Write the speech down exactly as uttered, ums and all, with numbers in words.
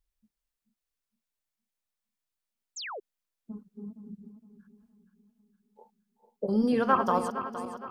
언니 이러다가 나중에